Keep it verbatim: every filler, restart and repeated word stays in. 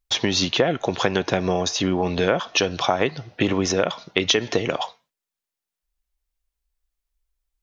musicales comprennent notamment Stevie Wonder, John Prine, Bill Withers et James Taylor.